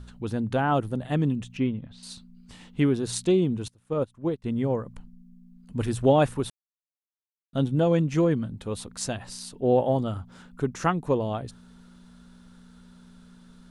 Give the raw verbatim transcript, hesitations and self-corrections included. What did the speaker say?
was endowed with an eminent genius. He was esteemed as the first wit in Europe, but his wife was, and no enjoyment or success or honour could tranquillize